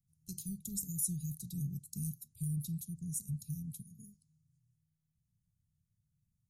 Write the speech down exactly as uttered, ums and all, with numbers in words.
The characters also have to deal with death, parenting troubles, and time travel.